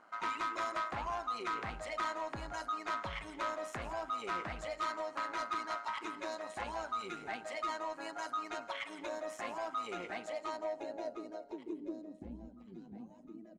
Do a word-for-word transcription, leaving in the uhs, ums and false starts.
Eles, mano, come. Chega novembro, as mina para os mano some. Chega novembro, as mina para os mano some. Chega novembro, as mina para os mano some. Chega novembro, as mina para os mano some.